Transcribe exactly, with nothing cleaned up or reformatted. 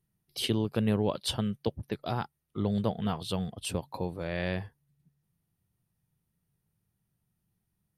Thil kan i ruahchan tuk tikah lungdongnak zong a chuak kho ve.